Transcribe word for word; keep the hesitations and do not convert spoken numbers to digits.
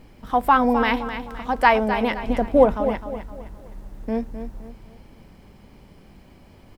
เขาฟังมึงไหมเขาเข้าใจมึงไหมเนี่ยที่จะพูดเขาเนี่ย